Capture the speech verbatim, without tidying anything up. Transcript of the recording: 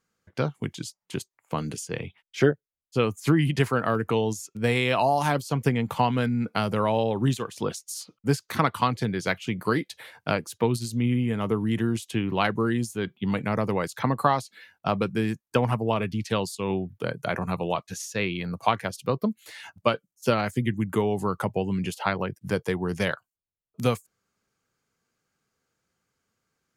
which is just fun to say. Sure. So three different articles. They all have something in common. Uh, they're all resource lists. This kind of content is actually great. Uh, exposes me and other readers to libraries that you might not otherwise come across, uh, but they don't have a lot of details, so that I don't have a lot to say in the podcast about them. But uh, I figured we'd go over a couple of them and just highlight that they were there. The